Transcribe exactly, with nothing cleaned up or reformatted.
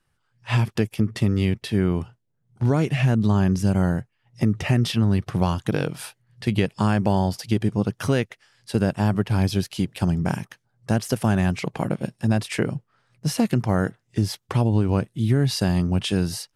have to continue to write headlines that are intentionally provocative to get eyeballs, to get people to click so that advertisers keep coming back. That's the financial part of it. And that's true. The second part is probably what you're saying, which is